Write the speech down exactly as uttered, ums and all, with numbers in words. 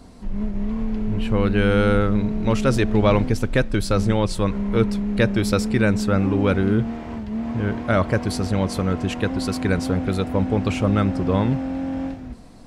Úgyhogy uh, most ezért próbálom ki ezt a kétszáznyolcvanöt kétszázkilencven lóerő. Uh, a kétszáznyolcvanöt és kétszázkilencven között van, pontosan nem tudom.